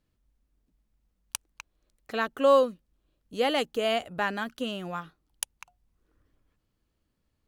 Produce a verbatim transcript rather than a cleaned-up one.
Klaklo yɛlɛkɛ bana kɛnwa.